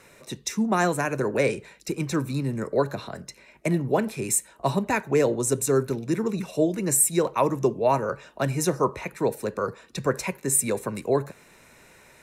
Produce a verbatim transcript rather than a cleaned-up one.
to two miles out of their way to intervene in an orca hunt. And in one case, a humpback whale was observed literally holding a seal out of the water on his or her pectoral flipper to protect the seal from the orca.